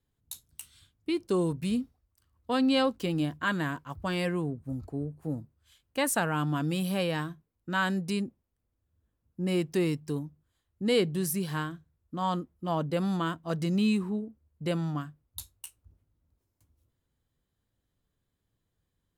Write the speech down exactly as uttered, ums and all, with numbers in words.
Peter Obi, onye okenye a na-akwanyere ùgwù nke ukwuu, kesara amamihe ya na ndị na-eto eto, na-eduzi ha n'ọdịnihu dị mma.